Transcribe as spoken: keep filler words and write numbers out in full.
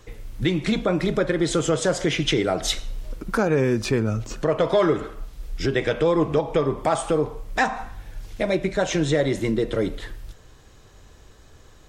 Din clipă în clipă trebuie să sosească și ceilalți. Care ceilalți? Protocolul, judecătorul, doctorul, pastorul. Ah, i-a mai picat și un ziarist din Detroit.